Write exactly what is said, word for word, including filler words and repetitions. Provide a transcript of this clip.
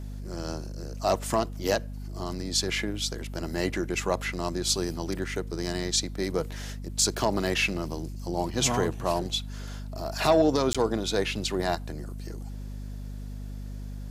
uh, out front yet on these issues. There's been a major disruption, obviously, in the leadership of the N double A C P, but it's a culmination of a, a long history long of problems. Uh, how will those organizations react, in your view?